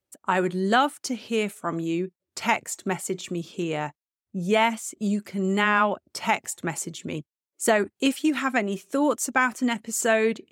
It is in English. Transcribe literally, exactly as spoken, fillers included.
I would love to hear from you. Text message me here. Yes, you can now text message me. So if you have any thoughts about an episode,